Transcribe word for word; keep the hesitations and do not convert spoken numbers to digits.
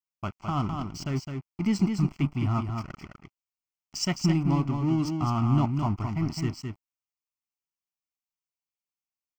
by Parliament, so it isn't completely arbitrary. Secondly, while the rules are not comprehensive,